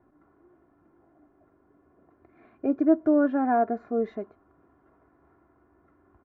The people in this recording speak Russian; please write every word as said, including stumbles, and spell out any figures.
Я тебя тоже рада слышать.